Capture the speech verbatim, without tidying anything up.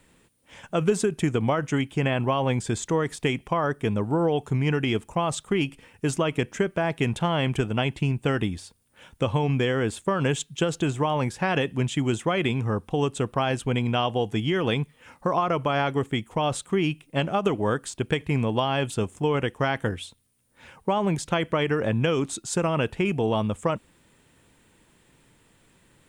A visit to the Marjorie Kinnan Rawlings Historic State Park in the rural community of Cross Creek is like a trip back in time to the nineteen thirties. The home there is furnished just as Rawlings had it when she was writing her Pulitzer Prize-winning novel The Yearling, her autobiography Cross Creek, and other works depicting the lives of Florida crackers. Rawlings' typewriter and notes sit on a table on the front